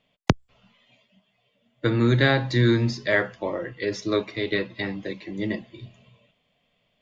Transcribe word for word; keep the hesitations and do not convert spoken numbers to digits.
Bermuda Dunes Airport is located in the community.